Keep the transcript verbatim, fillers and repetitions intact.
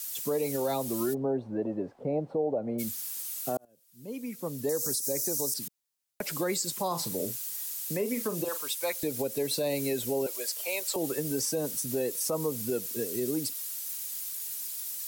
spreading around the rumors that it is canceled. I mean, uh, maybe from their perspective, let's see, as much grace as possible. Maybe from their perspective, what they're saying is, well, it was canceled in the sense that some of the, at least